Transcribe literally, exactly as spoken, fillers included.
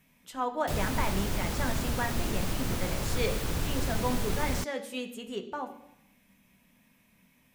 超过两百名染上新冠肺炎病毒的人士，并成功阻断社区集体爆